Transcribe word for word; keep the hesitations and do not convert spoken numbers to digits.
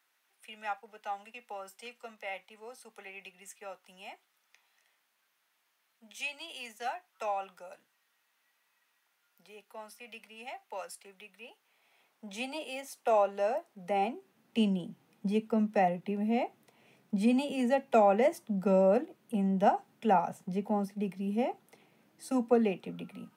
फिर मैं आपको बताऊंगी कि पॉजिटिव, कंपैरेटिव और सुपरलेटिव डिग्रीज क्या होती हैं। जिनी इज़ अ टॉल गर्ल, ये कौन सी डिग्री है? Positive degree. Jini is taller than टिनी, ये कंपैरेटिव है। जिनी is the tallest girl in the class, ये कौन सी डिग्री है? Superlative degree.